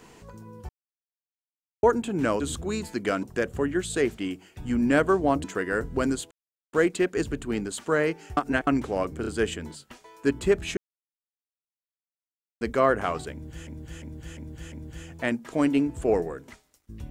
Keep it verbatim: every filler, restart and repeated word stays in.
Important to note to squeeze the gun that for your safety, you never want to trigger when the spray tip is between the spray and unclog positions. The tip should be the guard housing and pointing forward.